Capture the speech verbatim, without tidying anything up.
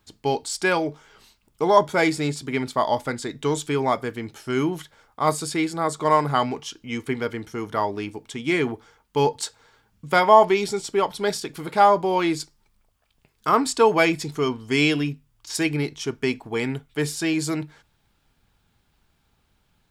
But still, a lot of praise needs to be given to that offense. It does feel like they've improved as the season has gone on. How much you think they've improved, I'll leave up to you. But there are reasons to be optimistic for the Cowboys. I'm still waiting for a really signature big win this season.